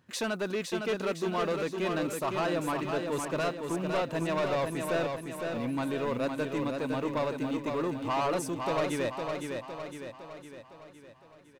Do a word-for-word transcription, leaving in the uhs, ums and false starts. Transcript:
ಕ್ಷಣದಲ್ಲಿ ಟಿಕೆಟ್ ರದ್ದು ಮಾಡೋದಕ್ಕೆ ನಂಗೆ ಸಹಾಯ ಮಾಡಿದ್ದಕ್ಕೋಸ್ಕರ ತುಂಬಾ ಧನ್ಯವಾದ ಆಫೀಸರ್. ನಿಮ್ಮಲ್ಲಿರೋ ರದ್ದತಿ ಮತ್ತೆ ಮರುಪಾವತಿ ನೀತಿಗಳು ಬಹಳ ಸೂಕ್ತವಾಗಿವೆ.